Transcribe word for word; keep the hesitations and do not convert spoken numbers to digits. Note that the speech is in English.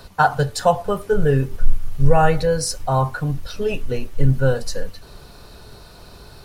At the top of the loop, riders are completely inverted.